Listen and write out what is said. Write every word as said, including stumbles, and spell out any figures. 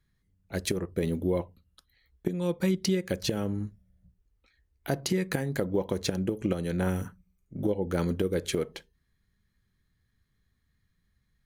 acuto penyo gwok pingo pa itye ka cam? Atye kany ka gwoko canduk lonyona, gwok ogamo dog acut.